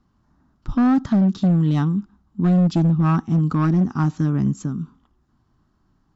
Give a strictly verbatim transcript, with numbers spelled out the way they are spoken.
Paul Tan Kim Liang, Wen Jinhua, and Gordon Arthur Ransom.